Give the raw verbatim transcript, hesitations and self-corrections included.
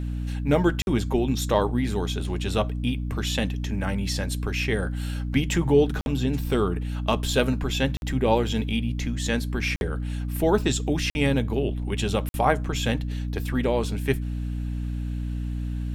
Number two is Golden Star Resources, which is up eight percent to ninety cents per share. B two Gold comes in third, up seven percent to two dollars and eighty-two cents per share. Fourth is Oceana Gold, which is up five percent to three dollars and fifty cents.